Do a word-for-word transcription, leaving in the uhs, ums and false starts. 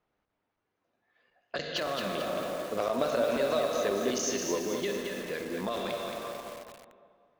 Akka a mmi, dɣa ma terniḍ-aɣ-d tawla yessedwawiyen, terwi maḍi.